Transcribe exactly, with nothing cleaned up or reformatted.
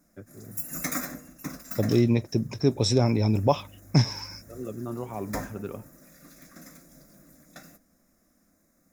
طب ايه، نكتب نكتب قصيدة عن عن البحر؟ يلا بينا نروح على البحر دلوقتي.